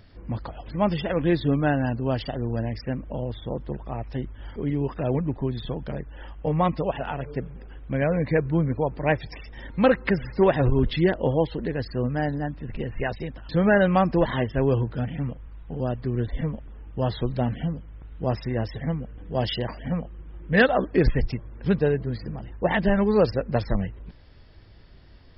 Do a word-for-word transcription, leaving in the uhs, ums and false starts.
marka maanta shacabka reer Soomaaliland waa shacab wanaagsan oo soo dulqaatay oo qaawan dhulkoodii soo galay oo maanta waxa aragtay magaalooyinka boomika waa private markasta waxa hoojiya oo hoos u dhiga Soomaaliland dadka siyaasiyiinta Soomaaliland maanta waxa haysaa waa hoggaan xumo waa dawlad xumo waa suldaan xumo waa siyaasi xumo waa sheekh xumo meel aad irsatid runta doonsi male waxaan tahay nagu darsamay